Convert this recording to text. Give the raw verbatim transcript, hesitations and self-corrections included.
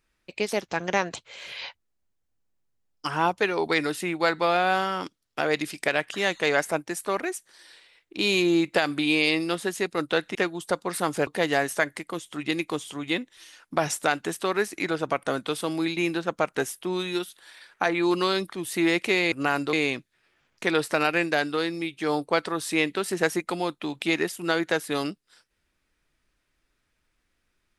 Hay que ser tan grande. Ah, pero bueno, sí, igual voy a, a verificar aquí, acá hay bastantes torres. Y también, no sé si de pronto a ti te gusta por San Fernando, que allá están que construyen y construyen bastantes torres y los apartamentos son muy lindos, aparte estudios. Hay uno inclusive que, Fernando, que, que lo están arrendando en millón cuatrocientos, es así como tú quieres una habitación.